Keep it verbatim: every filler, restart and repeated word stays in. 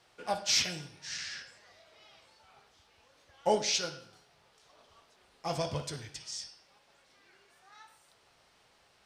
of change, ocean of opportunities.